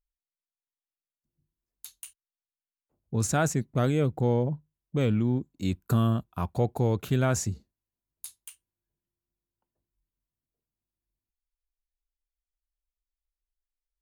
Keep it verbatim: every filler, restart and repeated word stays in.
Osasi parí ẹ̀kọ́ pẹ̀lú ìkan àkọ́kọ́ kíláàsì.